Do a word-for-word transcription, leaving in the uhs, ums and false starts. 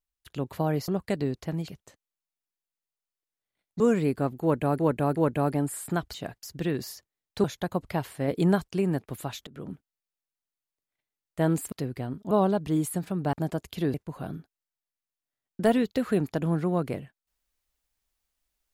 låg kvar i så lockade ut tenniset. Burry gav gårdag, gårdag, gårdagens snabbköksbrus, första kopp kaffe i nattlinnet på Farstubron. Den stugan och vala brisen från vattnet att krut på sjön. Där ute skymtade hon Roger.